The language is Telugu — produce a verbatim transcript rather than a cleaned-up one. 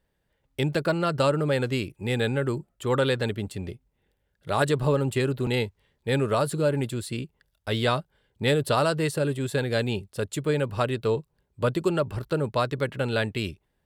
ఇంతకన్నా దారుణమైనది నేనెన్నడూ చూడలేదనిపించింది. రాజభవనం చేరుతూనే నేను రాజుగారిని చూసి, అయ్యా, నేను చాలా దేశాలు చూశానుగాని చచ్చిపోయిన భార్యతో బతికున్న భర్తను పాతిపెట్టడంలాంటి